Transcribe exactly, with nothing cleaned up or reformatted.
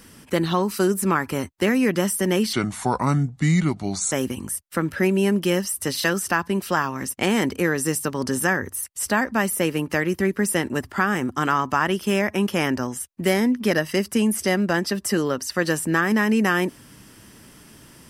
Then Whole Foods Market. They're your destination for unbeatable savings. From premium gifts to show-stopping flowers and irresistible desserts. Start by saving thirty-three percent with Prime on all body care and candles. Then get a fifteen stem bunch of tulips for just nine ninety-nine.